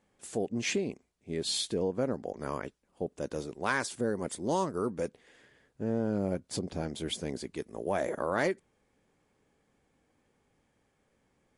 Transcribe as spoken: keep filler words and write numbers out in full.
Fulton Sheen. He is still venerable. Now, I hope that doesn't last very much longer, but uh, sometimes there's things that get in the way, all right?